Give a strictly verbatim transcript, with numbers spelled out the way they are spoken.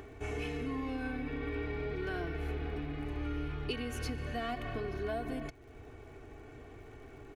pure love. It is to that beloved